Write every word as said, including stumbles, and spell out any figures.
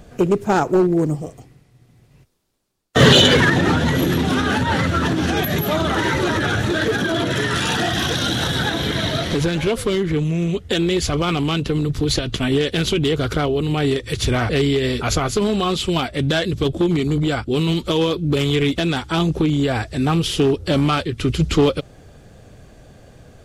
enipa a wowo no ho. Zentrafo hwemu ene savana mantem no posi atraye enso de kakra wonum aye ekira eye asase ho manso a eda nipakuo mienu bi a wonum ewo gbanyiri na ankoyi a enam so ema etututo